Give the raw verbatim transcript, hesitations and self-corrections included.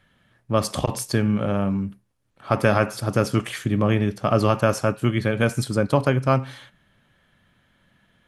Was trotzdem ähm, hat er halt, hat er es wirklich für die Marine getan. Also hat er es halt wirklich erstens für seine Tochter getan.